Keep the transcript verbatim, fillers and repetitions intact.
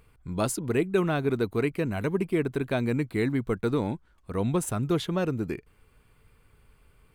Bus break down ஆகுறத குறைக்க நடவடிக்கை எடுத்திருக்காங்கன்னு கேள்விப்பட்டதும் ரொம்ப சந்தோஷமா இருந்தது.